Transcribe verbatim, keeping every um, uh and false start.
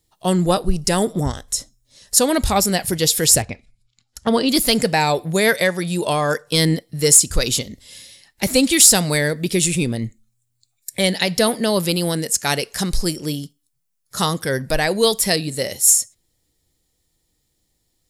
on what we don't want. So I want to pause on that for just for a second. I want you to think about wherever you are in this equation. I think you're somewhere because you're human. And I don't know of anyone that's got it completely conquered, but I will tell you this.